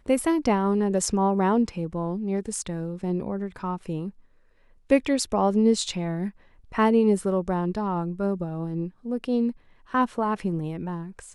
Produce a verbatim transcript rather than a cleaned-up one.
They sat down at a small round table near the stove and ordered coffee. Victor sprawled in his chair, patting his little brown dog, Bobo, and looking half-laughingly at Max.